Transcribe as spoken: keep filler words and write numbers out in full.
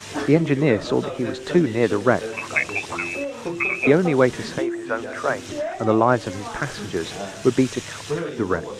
The engineer saw that he was too near the wreck. The only way to save his own train and the lives of his passengers would be to cut through the wreck.